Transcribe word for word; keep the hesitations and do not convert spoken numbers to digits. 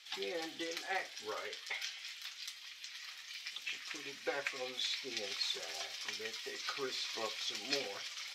Skin didn't act right. Put it back on the skin side and let that crisp up some more.